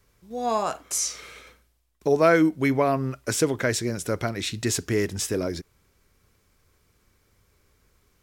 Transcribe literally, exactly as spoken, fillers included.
What? Although we won a civil case against her, apparently she disappeared and still owes it.